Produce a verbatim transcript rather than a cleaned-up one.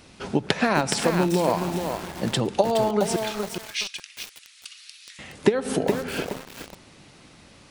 will pass from the law until all is accomplished. Therefore,